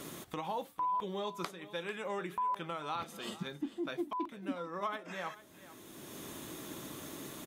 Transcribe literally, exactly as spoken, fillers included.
For the whole fucking world to see, if they didn't already fucking know last season, they fucking know right now.